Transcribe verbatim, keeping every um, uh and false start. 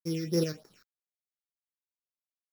eh, del actor.